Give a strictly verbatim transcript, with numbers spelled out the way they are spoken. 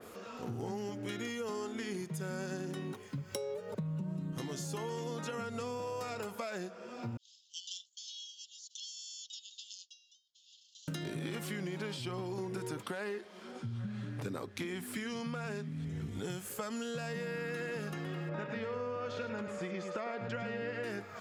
It won't be the only time. I'm a soldier, I know how to fight. If you need a shoulder to cry, then I'll give you mine. And if I'm lying, let the ocean and sea start drying.